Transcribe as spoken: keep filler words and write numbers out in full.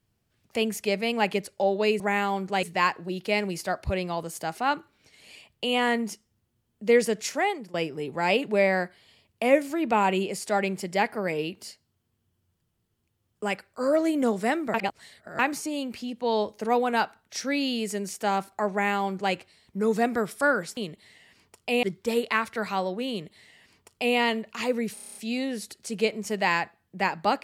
Thanksgiving. Like it's always around like that weekend we start putting all the stuff up. And there's a trend lately, right? Where everybody is starting to decorate like early November. I'm seeing people throwing up trees and stuff around like November first and the day after Halloween. And I refused to get into that that bucket